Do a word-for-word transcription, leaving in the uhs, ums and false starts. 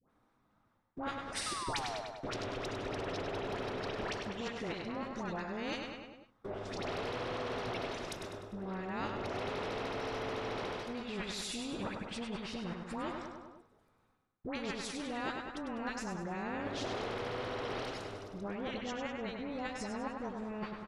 Je fais mon point d'arrêt. Voilà. Et je suis, je retire mon point. Et je suis là pour mon assemblage. Vous voyez, j'arrête la lumière, c'est vraiment pour vous